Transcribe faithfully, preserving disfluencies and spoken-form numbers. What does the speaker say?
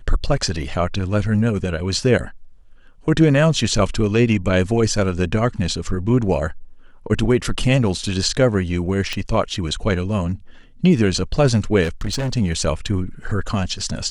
perplexity how to let her know that I was there, or to announce yourself to a lady by a voice out of the darkness of her boudoir, or to wait for candles to discover you where she thought she was quite alone, neither is a pleasant way of presenting yourself to her consciousness.